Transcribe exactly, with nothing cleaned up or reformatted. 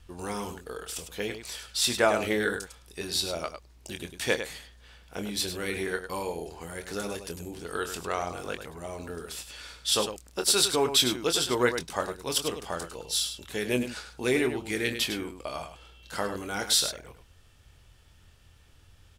round earth. Okay, see down here is uh, you can pick. I'm using right here O, all right, because I like to move the earth around. I like a round earth. So let's just go to let's just go right to particles. Let's go to particles. Okay, and then later we'll get into uh, carbon monoxide.